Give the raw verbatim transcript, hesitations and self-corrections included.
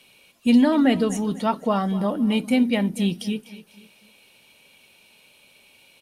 Il nome è dovuto a quando, nei tempi antichi